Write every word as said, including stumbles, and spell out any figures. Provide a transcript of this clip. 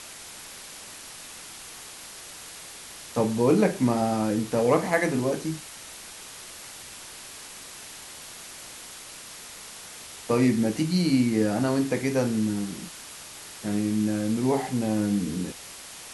طب بقول لك، ما انت وراك حاجة دلوقتي؟ طيب ما تيجي انا وانت كده ن... يعني ن- نروح ن...